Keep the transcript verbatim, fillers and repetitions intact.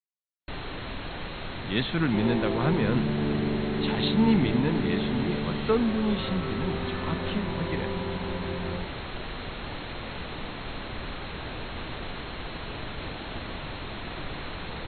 예수를 믿는다고 하면 자신이 믿는 예수님이 어떤 분이신지는 정확히 확인해야 합니다.